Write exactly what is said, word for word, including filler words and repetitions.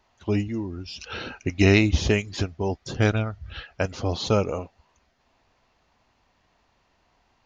Gay sings in both tenor and falsetto.